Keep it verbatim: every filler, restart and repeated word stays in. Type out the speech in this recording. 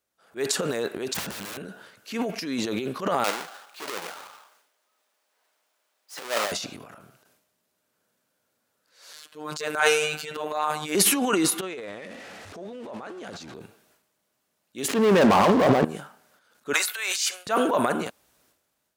외쳐내, 외쳐내는 기복주의적인 그러한 기도다 생각하시기 바랍니다. 두 번째, 나의 기도가 예수 그리스도의 복음과 맞냐? 지금 예수님의 마음과 맞냐? 그리스도의 심장과 맞냐?